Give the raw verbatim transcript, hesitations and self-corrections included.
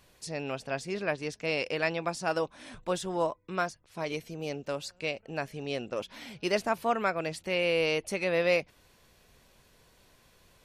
en nuestras islas, y es que el año pasado pues hubo más fallecimientos que nacimientos. Y de esta forma, con este cheque bebé